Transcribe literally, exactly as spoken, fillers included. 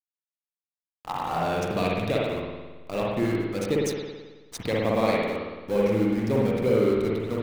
Ah, c'est dans la quatre, quoi. Alors que basket, c'est quand même pas pareil, quoi. Bon, je exemple, bah, tu vois, euh, toi, tout le temps,